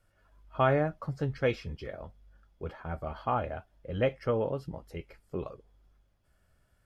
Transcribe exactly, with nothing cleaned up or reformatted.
Higher concentration gel would have a higher electroosmotic flow.